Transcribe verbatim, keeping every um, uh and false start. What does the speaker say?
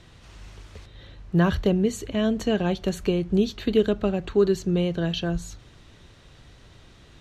Nach der Missernte reicht das Geld nicht für die Reparatur des Mähdreschers.